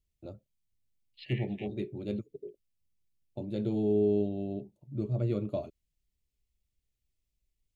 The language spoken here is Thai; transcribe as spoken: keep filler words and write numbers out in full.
เนาะคือผมปกติผมจะดูผมจะดูดูภาพยนตร์ก่อน